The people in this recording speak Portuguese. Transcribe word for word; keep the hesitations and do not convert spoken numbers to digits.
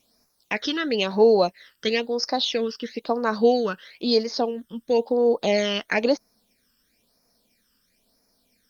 Aqui na minha rua, tem alguns cachorros que ficam na rua e eles são um pouco é, agressivos.